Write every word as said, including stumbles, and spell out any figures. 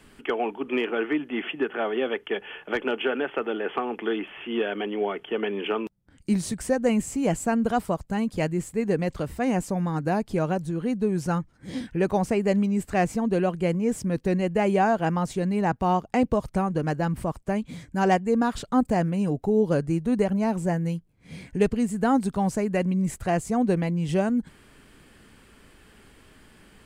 qui auront le goût de venir relever le défi de travailler avec, avec notre jeunesse adolescente là, ici à Maniwaki, à Manijeune. Il succède ainsi à Sandra Fortin qui a décidé de mettre fin à son mandat qui aura duré deux ans. Le conseil d'administration de l'organisme tenait d'ailleurs à mentionner l'apport important de Mme Fortin dans la démarche entamée au cours des deux dernières années. Le président du conseil d'administration de Manijeune,